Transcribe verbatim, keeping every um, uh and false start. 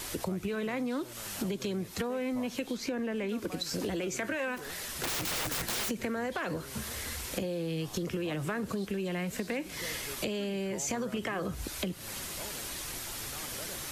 cumplió el año de que entró en ejecución la ley, porque la ley se aprueba, sistema de pago. Eh, que incluía a los bancos, incluía a la A F P, eh, se ha duplicado el